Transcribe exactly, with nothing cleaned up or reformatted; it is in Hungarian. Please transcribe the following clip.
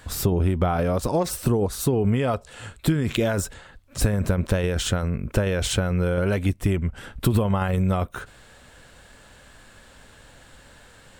szó hibája. Az asztró szó miatt tűnik ez szerintem teljesen, teljesen legitim tudománynak.